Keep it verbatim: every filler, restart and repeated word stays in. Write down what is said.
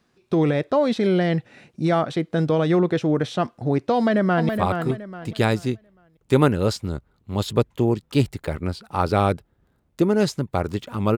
vittuilee toisilleen ja sitten tuolla julkisuudessa huitoo menemään. menemään تِکیٛازِ تِمن ٲس نہٕ مثبت طور کینٛہہ تہِ کرنس آزاد تِمن ٲس نہٕ پردٕچ عمل